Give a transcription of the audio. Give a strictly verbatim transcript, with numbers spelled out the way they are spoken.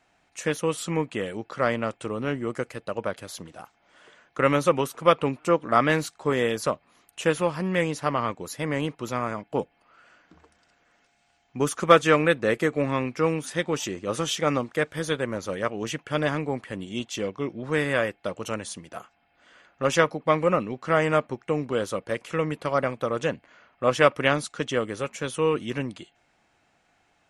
최소 스무 개의 우크라이나 드론을 요격했다고 밝혔습니다. 그러면서 모스크바 동쪽 라멘스코에에서 최소 한 명이 사망하고 세 명이 부상하고 모스크바 지역 내 네 개 공항 중 세 곳이 여섯 시간 넘게 폐쇄되면서 약 오십 편의 항공편이 이 지역을 우회해야 했다고 전했습니다. 러시아 국방부는 우크라이나 북동부에서 백 킬로미터가량 떨어진 러시아 브리안스크 지역에서 최소 칠십 기,